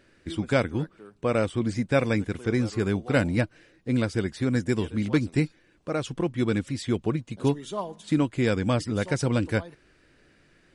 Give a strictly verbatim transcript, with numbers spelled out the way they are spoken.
su cargo para solicitar la interferencia de Ucrania en las elecciones de dos mil veinte para su propio beneficio político, sino que además la Casa Blanca